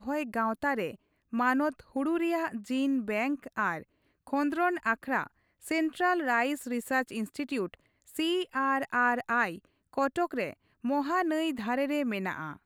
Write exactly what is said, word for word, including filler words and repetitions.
ᱨᱚᱦᱚᱭ ᱜᱟᱣᱛᱟ ᱨᱮ ᱢᱟᱱᱚᱛ ᱦᱩᱲᱩ ᱨᱮᱭᱟᱜ ᱡᱤᱱ ᱵᱮᱝᱠ ᱟᱨ ᱠᱷᱚᱸᱫᱽᱨᱚᱱ ᱟᱠᱷᱲᱟ ᱥᱮᱱᱴᱨᱟᱞ ᱨᱟᱭᱤᱥ ᱨᱤᱥᱟᱨᱪ ᱤᱱᱥᱴᱤᱴᱤᱭᱩᱴ (ᱥᱤ ᱟᱨ ᱟᱨ ᱟᱭ) ᱠᱚᱴᱚᱠ ᱨᱮ ᱢᱚᱦᱟᱱᱟᱹᱭ ᱫᱷᱟᱨᱮ ᱨᱮ ᱢᱮᱱᱟᱜᱼᱟ ᱾